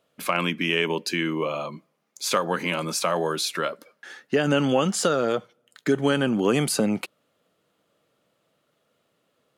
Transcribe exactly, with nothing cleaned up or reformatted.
finally be able to um, start working on the Star Wars strip. Yeah, and then once uh, Goodwin and Williamson